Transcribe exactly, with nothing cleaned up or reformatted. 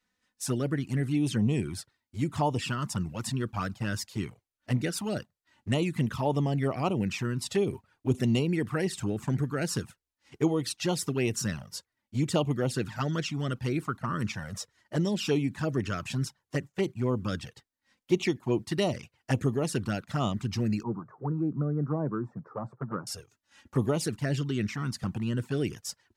Celebrity interviews or news, you call the shots on what's in your podcast queue. And guess what? Now you can call them on your auto insurance too with the Name Your Price tool from Progressive. It works just the way it sounds. You tell Progressive how much you want to pay for car insurance, and they'll show you coverage options that fit your budget. Get your quote today at Progressive dot com to join the over twenty-eight million drivers who trust Progressive. Progressive Casualty Insurance Company and Affiliates.